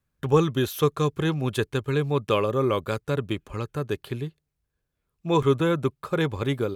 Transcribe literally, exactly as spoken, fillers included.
Football ବିଶ୍ୱକପରେ ମୁଁ ଯେତେବେଳେ ମୋ ଦଳର ଲଗାତାର ବିଫଳତା ଦେଖିଲି, ମୋ ହୃଦୟ ଦୁଃଖରେ ଭରିଗଲା।